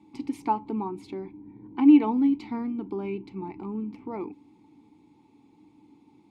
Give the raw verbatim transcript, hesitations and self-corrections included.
to, to stop the monster. I need only turn the blade to my own throat.